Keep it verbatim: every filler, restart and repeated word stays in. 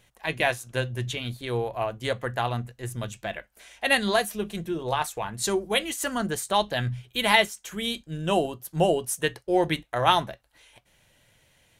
I guess the, the Jane Heal, uh, the upper talent is much better. And then let's look into the last one. So when you summon this totem, it has three nodes, modes that orbit around it.